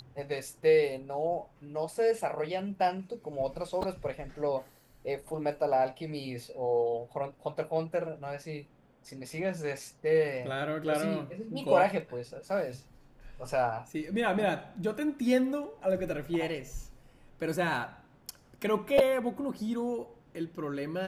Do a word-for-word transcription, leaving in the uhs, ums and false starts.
de este, no, no se desarrollan tanto como otras obras, por ejemplo, eh, Full Metal Alchemist o Hunter x Hunter, no sé si, si me sigues, este... Claro, claro. Sí, ese es mi God. Coraje, pues, ¿sabes? O sea... Sí, mira, mira, yo te entiendo a lo que te refieres, pero, o sea, creo que Boku no Hero, el problema